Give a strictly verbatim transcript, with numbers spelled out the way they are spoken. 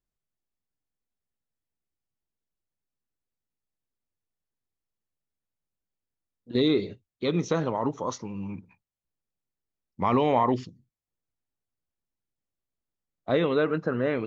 ليه يا ابني؟ سهل، معروفة أصلا. معلومة معروفة. أيوة، مدرب إنتر ميامي.